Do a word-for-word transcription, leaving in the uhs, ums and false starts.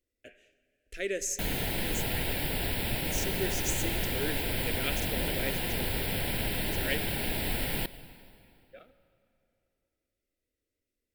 Titus is like a super succinct version of the gospel advice. Sorry?